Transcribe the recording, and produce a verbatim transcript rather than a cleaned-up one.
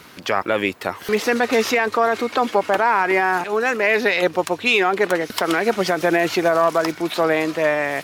già la vita. Mi sembra che sia ancora tutto un po' per aria, uno al mese è un po' pochino, anche perché non è che possiamo tenerci la roba lì puzzolente